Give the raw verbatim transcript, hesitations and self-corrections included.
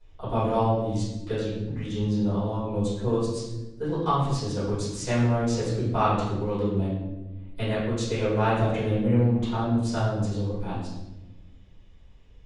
about all these desert regions and along those coasts, little offices at which the samurai says goodbye to the world of men, and at which they arrive after their minimum time of silence is overpassed.